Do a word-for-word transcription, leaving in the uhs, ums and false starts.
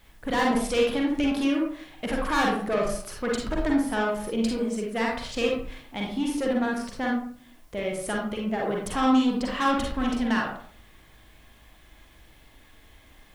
Could I mistake him, think you, if a crowd of ghosts were to put themselves into his exact shape, and he stood amongst them? There is something that would tell me how to point him out.